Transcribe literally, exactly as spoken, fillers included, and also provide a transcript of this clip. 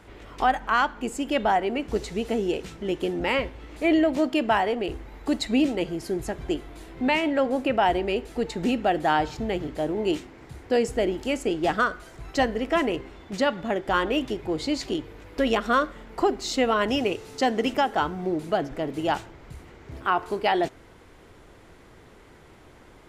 और आप किसी के बारे में कुछ भी कहिए, लेकिन मैं इन लोगों के बारे में कुछ भी नहीं सुन सकती। मैं इन लोगों के बारे में कुछ भी बर्दाश्त नहीं करूँगी। तो इस तरीके से यहाँ चंद्रिका ने जब भड़काने की कोशिश की तो यहाँ खुद शिवानी ने चंद्रिका का मुंह बंद कर दिया। आपको क्या लगता है?